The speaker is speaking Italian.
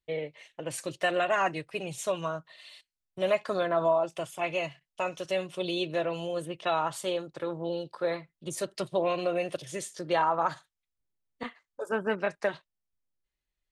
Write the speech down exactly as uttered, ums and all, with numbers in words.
e ad ascoltar la radio, quindi insomma non è come una volta, sai che tanto tempo libero, musica sempre, ovunque, di sottofondo mentre si studiava. Non so se per te.